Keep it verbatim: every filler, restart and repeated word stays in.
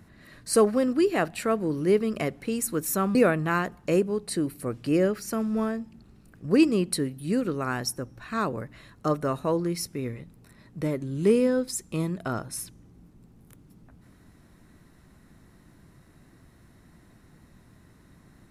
So when we have trouble living at peace with someone, we are not able to forgive someone, we need to utilize the power of the Holy Spirit that lives in us.